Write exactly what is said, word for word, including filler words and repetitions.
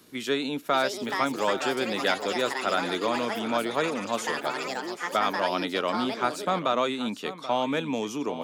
ویژه این فصل می‌خوایم راجع به نگهداری از پرندگان و بیماری‌های اونها صحبت کنیم. و همراهان گرامی حتما برای اینکه کامل موضوع رو